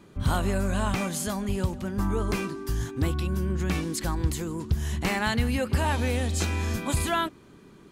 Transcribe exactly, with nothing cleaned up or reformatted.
Of your hours on the open road, making dreams come true. And I knew your courage was strong.